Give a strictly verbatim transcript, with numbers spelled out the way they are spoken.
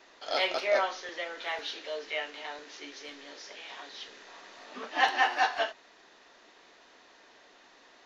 And Carol says every time she goes downtown and sees him, he'll say, how's your mom?